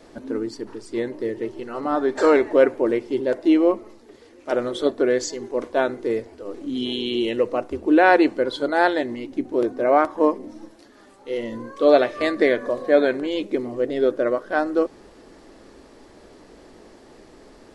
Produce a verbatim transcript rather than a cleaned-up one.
nuestro vicepresidente Regino Amado y todo el cuerpo legislativo. Para nosotros es importante esto. Y en lo particular y personal, en mi equipo de trabajo, en toda la gente que ha confiado en mí, que hemos venido trabajando,